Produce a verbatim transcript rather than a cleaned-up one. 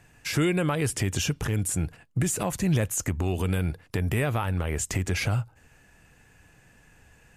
Schöne majestätische Prinzen, bis auf den Letztgeborenen, denn der war ein majestätischer